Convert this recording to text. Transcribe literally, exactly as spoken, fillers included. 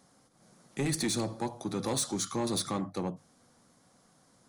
Eesti saab pakkuda taskus kaasaskantavat